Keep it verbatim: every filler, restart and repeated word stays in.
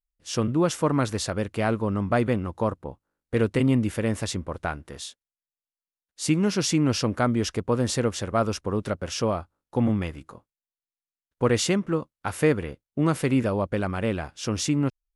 Son dúas formas de saber que algo non vai ben no corpo, pero teñen diferenzas importantes. Signos ou signos son cambios que poden ser observados por outra persoa, como un médico. Por exemplo, a febre, unha ferida ou a pel amarela son signos